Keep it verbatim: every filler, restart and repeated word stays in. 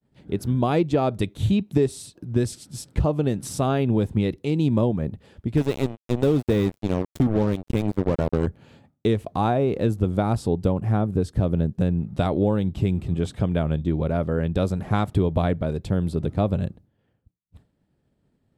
It's my job to keep this this covenant sign with me at any moment, because in, in those days, you know, two warring kings or whatever, if I, as the vassal, don't have this covenant, then that warring king can just come down and do whatever and doesn't have to abide by the terms of the covenant.